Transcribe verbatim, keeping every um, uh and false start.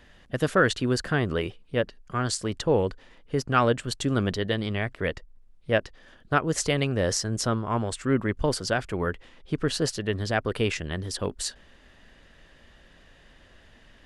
At the first he was kindly, yet honestly told his knowledge was too limited and inaccurate. Yet, notwithstanding this and some almost rude repulses afterward, he persisted in his application and his hopes.